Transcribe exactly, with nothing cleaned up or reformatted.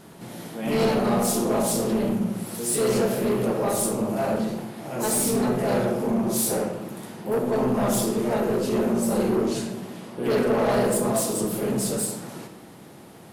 Venha nosso vosso reino, seja feita a vossa vontade, assim na terra como no céu. O pão nosso de cada dia nos dai hoje, perdoai as nossas ofensas,